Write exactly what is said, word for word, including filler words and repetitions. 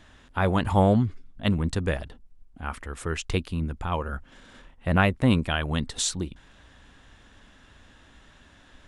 I went home and went to bed, after first taking the powder, and I think I went to sleep.